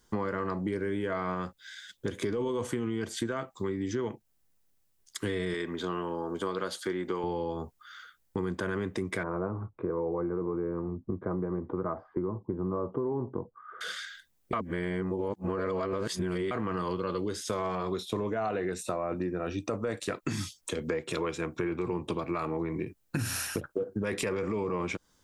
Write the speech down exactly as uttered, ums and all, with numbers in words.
era una birreria, perché dopo che ho finito l'università, come ti dicevo, eh, mi sono, mi sono trasferito momentaneamente in Canada, che ho voglia proprio di un, un cambiamento drastico, quindi sono andato a Toronto. Vabbè, mo, mo ero alla Destino di Arman, ho trovato questa, questo locale che stava lì nella città vecchia, cioè vecchia, poi sempre di Toronto parliamo, quindi vecchia per loro, cioè